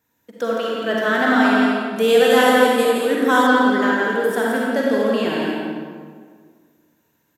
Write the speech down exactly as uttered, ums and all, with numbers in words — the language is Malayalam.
തോണി പ്രധാനമായും ദേവദാരുവിന്റെ ഉൾഭാഗമുള്ള ഒരു സംയുക്ത തോണിയാണ്.